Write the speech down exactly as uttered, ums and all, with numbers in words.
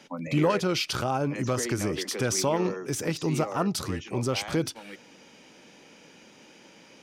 Die Leute strahlen übers Gesicht. Der Song ist echt unser Antrieb, unser Sprit.